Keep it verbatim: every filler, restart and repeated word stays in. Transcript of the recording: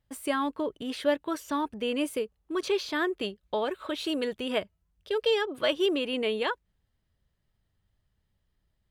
समस्याओं को ईश्वर को सौंप देने से मुझे शांति और खुशी मिलती है, क्योंकि अब वही मेरी नैया